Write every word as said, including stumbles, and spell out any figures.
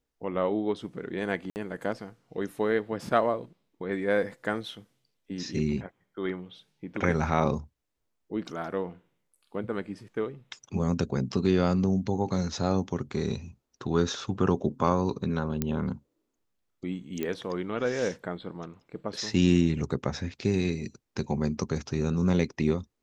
Hola Hugo, súper bien aquí en la casa. Hoy fue, fue sábado, fue día de descanso y, y pues Sí, aquí estuvimos. ¿Y tú qué tal? relajado. Uy, claro. Cuéntame qué hiciste hoy. Bueno, te cuento que yo ando un poco cansado porque estuve súper ocupado en la mañana. Uy, y eso, hoy no era día de descanso, hermano. ¿Qué pasó? Sí, lo que pasa es que te comento que estoy dando una electiva